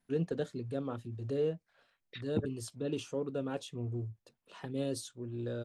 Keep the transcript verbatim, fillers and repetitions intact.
انت داخل الجامعة في البداية، ده بالنسبة لي الشعور ده ما عادش موجود. الحماس